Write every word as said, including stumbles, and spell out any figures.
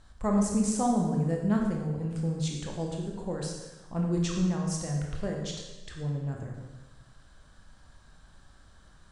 Promise me solemnly that nothing will influence you to alter the course on which we now stand pledged to one another.